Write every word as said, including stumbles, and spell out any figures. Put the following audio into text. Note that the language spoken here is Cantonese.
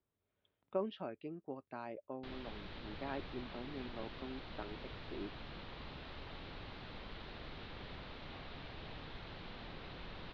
剛才經過大澳龍田街見到你老公等的士